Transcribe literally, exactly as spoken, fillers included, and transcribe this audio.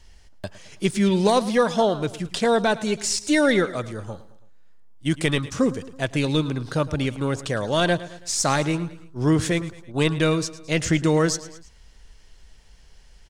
If you love your home, if you care about the exterior of your home, you can improve it at the Aluminum Company of North Carolina. Siding, roofing, windows, entry doors.